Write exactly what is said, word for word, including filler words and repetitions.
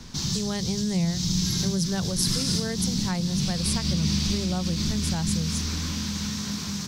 He went in there and was met with sweet words and kindness by the second of the three lovely princesses.